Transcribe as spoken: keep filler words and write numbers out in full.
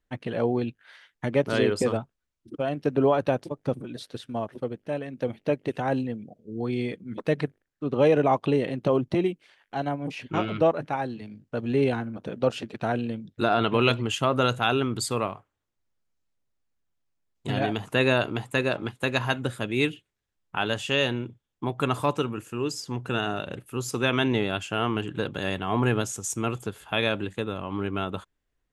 معاك الأول، حاجات زي ايوه صح. كده. فأنت دلوقتي هتفكر في الاستثمار، فبالتالي أنت محتاج تتعلم ومحتاج تتغير العقلية. أنت قلت لي أنا مش امم هقدر أتعلم، طب ليه يعني ما تقدرش تتعلم لا انا بقول الحتة لك دي؟ مش هقدر اتعلم بسرعة. يعني لا. محتاجة محتاجة محتاجة حد خبير، علشان ممكن اخاطر بالفلوس، ممكن أ... الفلوس تضيع مني عشان انا مش... لا، يعني عمري ما استثمرت في حاجة قبل كده، عمري ما